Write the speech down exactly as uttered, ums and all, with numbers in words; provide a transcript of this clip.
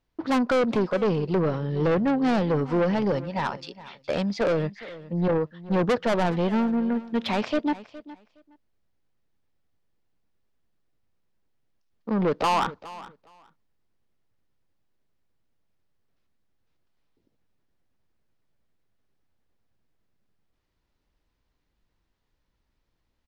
Lúc rang cơm thì có để lửa lớn không hay là lửa vừa hay lửa như nào hả chị? Tại em sợ nhiều nhiều bước cho vào đấy nó nó nó, nó cháy khét lắm. Ừ, lửa to à?